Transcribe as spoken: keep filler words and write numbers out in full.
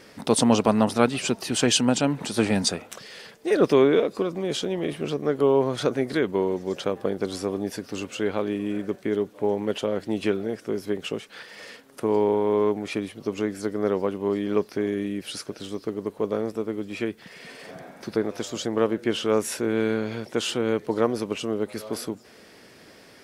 To, co może Pan nam zdradzić przed jutrzejszym meczem, czy coś więcej? Nie, no to akurat my jeszcze nie mieliśmy żadnego, żadnej gry, bo, bo trzeba pamiętać, że zawodnicy, którzy przyjechali dopiero po meczach niedzielnych, to jest większość, to musieliśmy dobrze ich zregenerować, bo i loty i wszystko też do tego dokładając, dlatego dzisiaj tutaj na tej Sztucznej Murawie pierwszy raz y, też pogramy, zobaczymy w jaki sposób